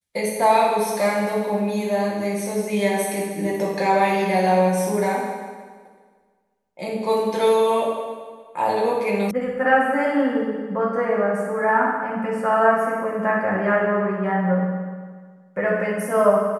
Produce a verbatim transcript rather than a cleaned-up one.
Estaba buscando comida de esos días que le tocaba ir a la basura. Encontró algo que no... Detrás del bote de basura empezó a darse cuenta que había algo brillando, pero pensó,